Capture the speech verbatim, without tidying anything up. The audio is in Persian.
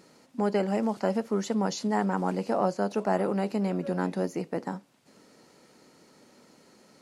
مدل‌های مختلف فروش ماشین در ممالک آزاد رو برای اونایی که نمیدونن توضیح بدم.